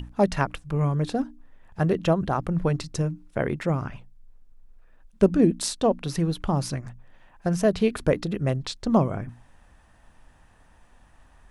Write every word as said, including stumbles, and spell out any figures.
I tapped the barometer, and it jumped up and pointed to very dry. The boots stopped as he was passing, and said he expected it meant tomorrow.